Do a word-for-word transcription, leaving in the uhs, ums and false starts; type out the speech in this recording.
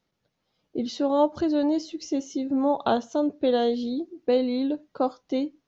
Il sera emprisonné successivement à Sainte-Pélagie, Belle-Île, Corté.